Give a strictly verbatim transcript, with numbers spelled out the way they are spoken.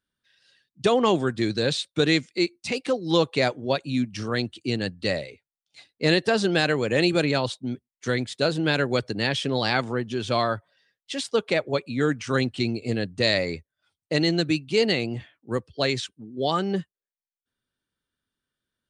Don't overdo this, but if it, take a look at what you drink in a day. And it doesn't matter what anybody else drinks, doesn't matter what the national averages are. Just look at what you're drinking in a day. And in the beginning, replace one